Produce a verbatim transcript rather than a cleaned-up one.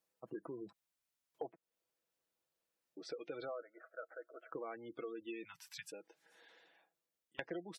Děkuju. Se otevřela registrace k očkování pro lidi nad třicet. Jak robustní